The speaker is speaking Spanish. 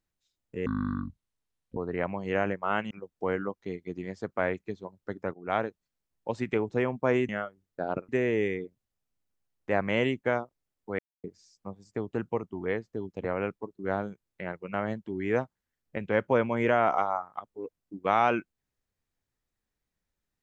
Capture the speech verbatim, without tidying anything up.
Eh, Podríamos ir a Alemania, los pueblos que, que tiene ese país que son espectaculares. O si te gusta ir a un país a visitar de, de América, pues no sé si te gusta el portugués, te gustaría hablar portugués en alguna vez en tu vida. Entonces podemos ir a, a a Portugal